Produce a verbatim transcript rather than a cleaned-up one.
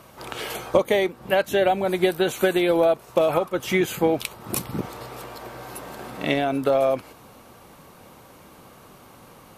Okay, that's it. I'm going to get this video up. I uh, hope it's useful. And uh,